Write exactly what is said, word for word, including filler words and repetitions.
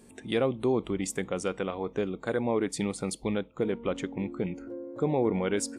Erau două turiste cazate la hotel care m-au reținut să-mi spună că le place cum cânt, că mă urmăresc